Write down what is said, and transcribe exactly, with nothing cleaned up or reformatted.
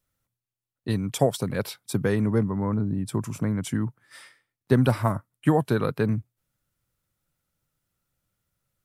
en torsdag nat tilbage i november måned i to tusind og enogtyve. Dem, der har gjort det, eller den